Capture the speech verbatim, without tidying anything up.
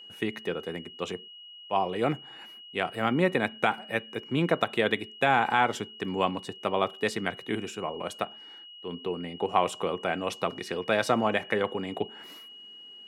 fiktiota tietenkin tosi paljon. Ja, ja mä mietin, että, että, että minkä takia jotenkin tämä ärsytti mua, mutta sitten tavallaan että esimerkit Yhdysvalloista tuntuu niin kuin hauskoilta ja nostalgisilta. Ja samoin ehkä joku niin kuin